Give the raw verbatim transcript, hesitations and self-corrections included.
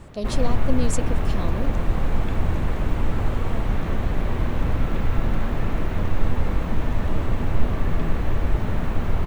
Don't you like the music of Calmwood?